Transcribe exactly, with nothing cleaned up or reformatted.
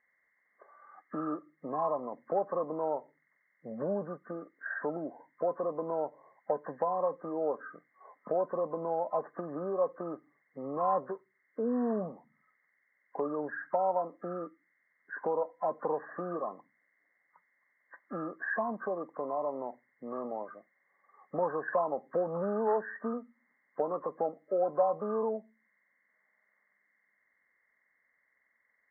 I naravno potrebno buditi sluh, potrebno otvarati oči, potrebno aktivirati nad um koji je uspavan i skoro atrofiran. I sam čovjek to naravno ne može. Može samo po milosti, po nekakvom odabiru,